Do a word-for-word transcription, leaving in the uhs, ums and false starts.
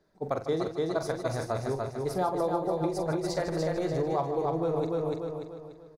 को परचेज कर सकते हैं साथियों। इसमें आप लोगों को बीस बीस सेट मिलेंगे जो आपको